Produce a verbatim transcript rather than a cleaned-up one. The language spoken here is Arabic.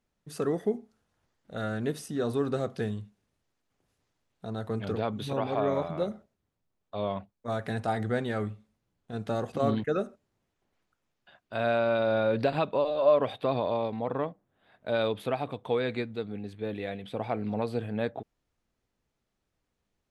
نفسي اروحه. آه نفسي ازور دهب تاني. انا كنت يعني دهب رحتها بصراحة. مره واحده، اه. فكانت عجباني قوي. انت رحتها قبل مم. كده؟ آه دهب اه اه رحتها اه مرة. آه وبصراحة كانت قوية جدا بالنسبة لي، يعني بصراحة المناظر هناك